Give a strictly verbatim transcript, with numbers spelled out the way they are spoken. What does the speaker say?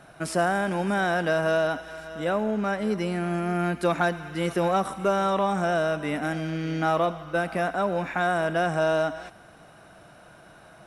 الإنسان ما لها يومئذ تحدث أخبارها بأن ربك أوحى لها